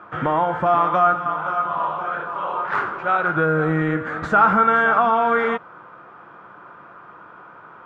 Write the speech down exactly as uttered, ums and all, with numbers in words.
ما فقط کرده ایم صحنه آیین